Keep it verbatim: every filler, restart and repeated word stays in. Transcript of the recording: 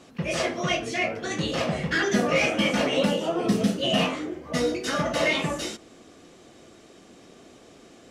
It's your boy Jerk Boogie. I'm the business lady. Yeah, I'm the best.